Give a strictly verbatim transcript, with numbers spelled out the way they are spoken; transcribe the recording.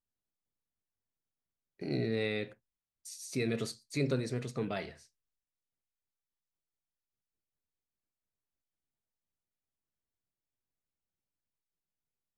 Eh, cien metros, ciento diez metros con vallas.